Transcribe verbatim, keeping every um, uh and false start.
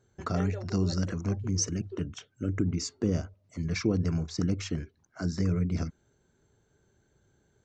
Encourage those that have not been selected not to despair and assure them of selection, as they already have.